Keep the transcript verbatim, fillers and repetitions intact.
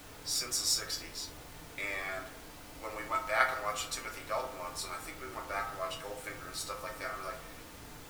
since the sixties. And when we went back and watched the Timothy Dalton ones, and I think we went back and watched Goldfinger and stuff like that, we're like,